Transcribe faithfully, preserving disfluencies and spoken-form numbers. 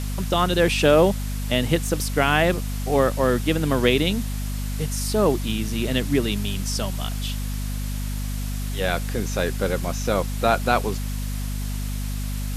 jumped onto their show and hit subscribe or, or given them a rating, it's so easy and it really means so much. Yeah, I couldn't say it better myself. That that was